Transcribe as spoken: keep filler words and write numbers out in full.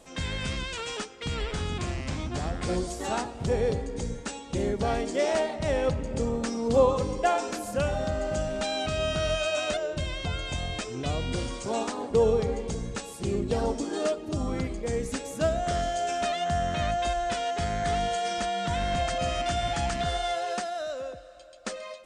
Một sát thêm để vai nhé em nụ hôn đắm say, là một có đôi dìu nhau bước vui ngày rực rỡ.